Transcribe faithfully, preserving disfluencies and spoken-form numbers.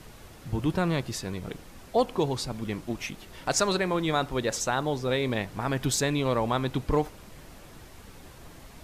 Budú tam nejakí seniori? Od koho sa budem učiť? A samozrejme oni vám povedia, samozrejme, máme tu seniorov, máme tu prof...